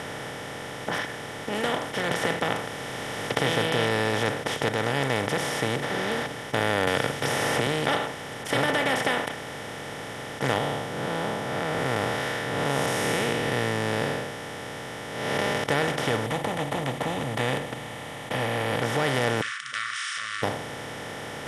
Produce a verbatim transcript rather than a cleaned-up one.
Non, je ne sais pas. Je te, je, je te donnerai un indice, c'est... Oui. Euh, c'est... Ah, c'est Madagascar. Non. C'est... Euh, il y a beaucoup, beaucoup, beaucoup de euh, voyelles. Bon.